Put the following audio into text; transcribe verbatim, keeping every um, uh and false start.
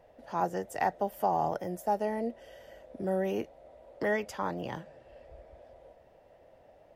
deposits Apple Fall in southern Mauritania.